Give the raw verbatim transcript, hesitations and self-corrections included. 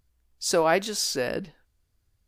So I just said,